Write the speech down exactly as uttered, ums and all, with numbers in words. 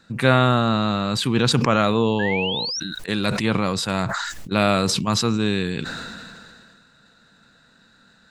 nunca se hubiera separado l- la Tierra, o sea, las masas de